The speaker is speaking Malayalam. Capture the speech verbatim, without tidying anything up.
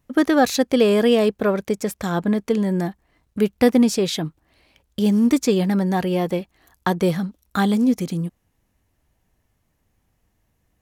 ഇരുപത് വർഷത്തിലേറെയായി പ്രവർത്തിച്ച സ്ഥാപനത്തിൽ നിന്ന് വിട്ടതിനുശേഷം എന്ത് ചെയ്യണമെന്നറിയാതെ അദ്ദേഹം അലഞ്ഞുതിരിഞ്ഞു.